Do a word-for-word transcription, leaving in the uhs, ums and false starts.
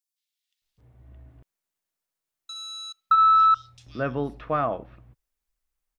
Level twelve.